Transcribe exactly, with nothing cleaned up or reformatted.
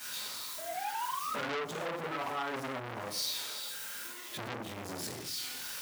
And we're to open our eyes and our hearts to who Jesus is.